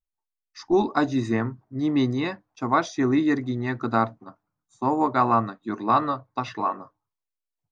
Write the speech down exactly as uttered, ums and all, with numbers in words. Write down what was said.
Шкул ачисем нимене чӑваш ҫылли йӗркине кӑтартнӑ, сӑвӑ каланӑ, юрланӑ, ташланӑ.